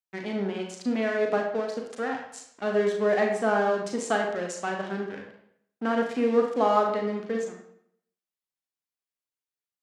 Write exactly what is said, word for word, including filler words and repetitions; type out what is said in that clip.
inmates to marry by force of threats. Others were exiled to Cyprus by the hundred. Not a few were flogged and imprisoned.